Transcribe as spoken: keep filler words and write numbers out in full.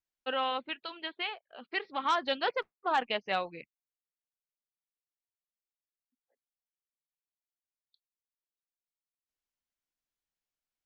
और अ, फिर तुम जैसे अ, फिर वहां जंगल से बाहर कैसे आओगे?